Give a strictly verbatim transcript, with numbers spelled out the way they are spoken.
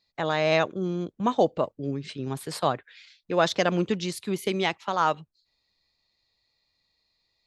Ela é um uma roupa, ou enfim, um acessório. Eu acho que era muito disso que o ICMS falava.